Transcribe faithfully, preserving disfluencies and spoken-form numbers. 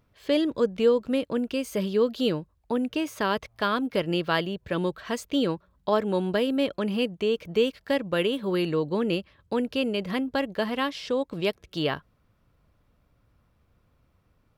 Film उद्योग में उनके सहयोगियों, उनके साथ काम करने वाली प्रमुख हस्तियों और मुंबई में उन्हें देख देखकर बड़े हुए लोगों ने उनके निधन पर गहरा शोक व्यक्त किया।